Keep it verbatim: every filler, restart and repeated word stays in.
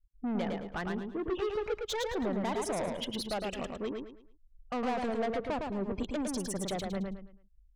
No, Bunny, we'll behave like a gentleman, that is all, she responded haughtily. Or rather like a butler with the instincts of a gentleman.